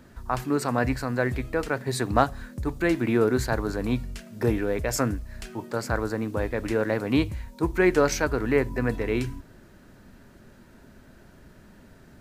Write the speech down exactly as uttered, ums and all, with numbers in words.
आफ्नो सामाजिक सञ्जाल टिकटक र फेसबुकमा थुप्रै भिडियोहरू सार्वजनिक गरिरहेका छन्। उक्त सार्वजनिक भएका भिडियोहरूलाई पनि थुप्रै दर्शकहरूले एकदमै धेरै